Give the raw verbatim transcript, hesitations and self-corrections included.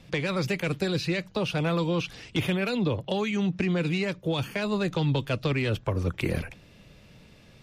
pegadas de carteles y actos análogos y generando hoy un primer día cuajado de convocatorias por doquier.